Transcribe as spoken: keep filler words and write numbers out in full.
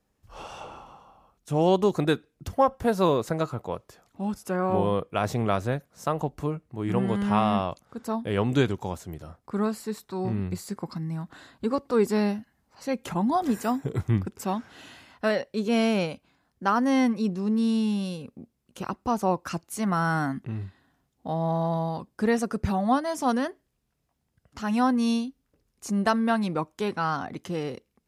저도 근데 통합해서 생각할 것 같아요. 어, 진짜요? 뭐 라식, 라섹, 쌍꺼풀 뭐 이런 음, 거 다 염두에 둘 것 같습니다. 그랬을 수도 음. 있을 것 같네요. 이것도 이제 사실 경험이죠. 그렇죠? 이게 나는 이 눈이 이렇게 아파서 갔지만 음. 어 그래서 그 병원에서는 당연히 진단명이 몇 개가 이렇게